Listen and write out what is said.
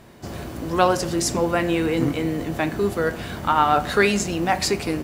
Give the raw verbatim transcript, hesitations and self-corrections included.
relatively small venue in, in, in Vancouver, uh, crazy Mexican